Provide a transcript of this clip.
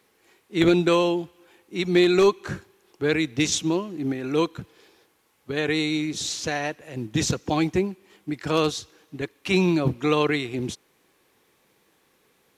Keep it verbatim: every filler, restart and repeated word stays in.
Even though it may look very dismal, it may look very sad and disappointing, because the King of Glory himself